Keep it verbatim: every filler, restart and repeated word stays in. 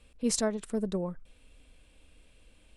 He started for the door.